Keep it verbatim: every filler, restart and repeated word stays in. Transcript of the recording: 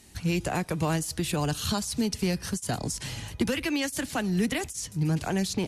het ek 'n baie spesiale gas met wie ek gesels. Die burgemeester van Lourdes, niemand anders nie